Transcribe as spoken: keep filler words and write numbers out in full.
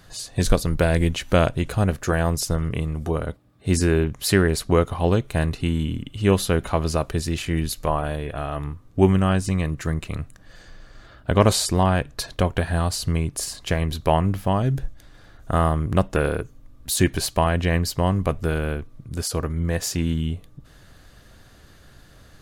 He's got some baggage, but he kind of drowns them in work. He's a serious workaholic, and he, he also covers up his issues by um, womanizing and drinking. I got a slight Doctor House meets James Bond vibe. Um, not the super spy James Bond, but the the sort of messy,